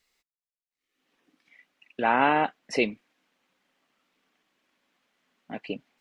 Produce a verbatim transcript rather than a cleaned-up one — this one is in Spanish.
La A, sí, aquí.